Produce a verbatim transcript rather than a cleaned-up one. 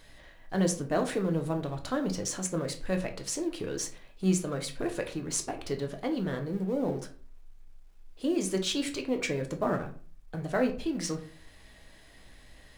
And as the belfryman of Vondervotteimittis has the most perfect of sinecures, he is the most perfectly respected of any man in the world. He is the chief dignitary of the borough, and the very pigs